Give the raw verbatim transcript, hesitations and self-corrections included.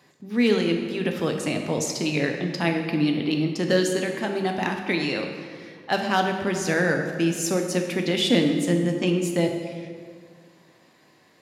really beautiful examples to your entire community and to those that are coming up after you of how to preserve these sorts of traditions and the things that